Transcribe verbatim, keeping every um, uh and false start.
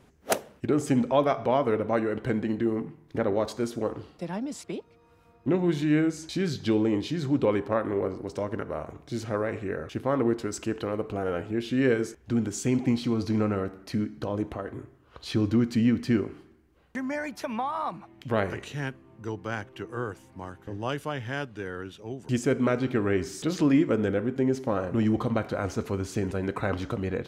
You don't seem all that bothered about your impending doom. You gotta watch this one. Did I misspeak? You know who she is? She's Jolene. She's who Dolly Parton was, was talking about. She's her right here. She found a way to escape to another planet, and here she is doing the same thing she was doing on Earth to Dolly Parton. She'll do it to you too. You're married to Mom. Right. I can't go back to Earth, Mark. The life I had there is over. He said magic erase. Just leave and then everything is fine. No, you will come back to answer for the sins and the crimes you committed.